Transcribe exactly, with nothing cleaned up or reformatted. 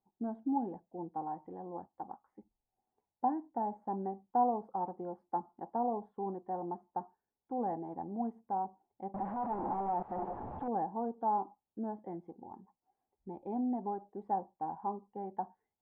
myös muille kuntalaisille luettavaksi. Päättäessämme talousarviosta ja taloussuunnitelmasta tulee meidän muistaa, että hädänalaiset tulee hoitaa myös ensi vuonna. Me emme voi pysäyttää hankkeita